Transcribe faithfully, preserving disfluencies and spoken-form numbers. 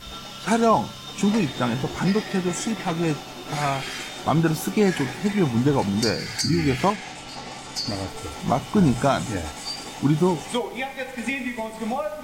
가령 중국 입장에서 반도체도 수입하게 다 마음대로 쓰게 해줘, 해주면 문제가 없는데 미국에서 막 끄니까 예. 우리도